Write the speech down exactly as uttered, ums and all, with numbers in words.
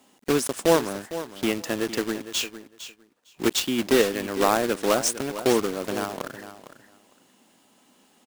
It was the former he intended to reach, which he did in a ride of less than a quarter of an hour.